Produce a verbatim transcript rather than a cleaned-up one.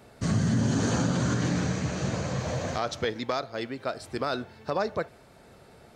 आज पहली बार हाईवे का इस्तेमाल हवाई पट्टी